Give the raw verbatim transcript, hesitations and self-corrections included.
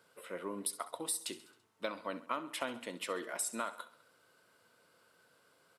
of the room's acoustic than when I'm trying to enjoy a snack.